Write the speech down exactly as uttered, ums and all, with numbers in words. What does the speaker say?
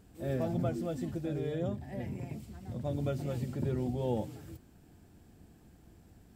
네, 방금 말씀하신 그대로예요? 네. 방금 말씀하신 그대로고